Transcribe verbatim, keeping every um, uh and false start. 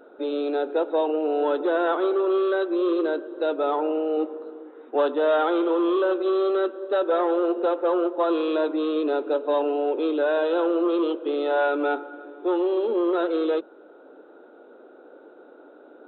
الذين كفروا وجاعل الذين اتبعوك وجاعل الذين اتبعوك فوق الذين كفروا إلى يوم القيامة ثم إليك